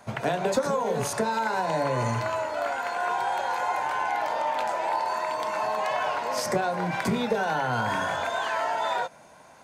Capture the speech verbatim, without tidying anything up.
And Nicole Sky. Scampida.